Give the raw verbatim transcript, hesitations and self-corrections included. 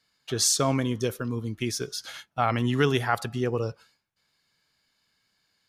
just so many different moving pieces. Um, and you really have to be able to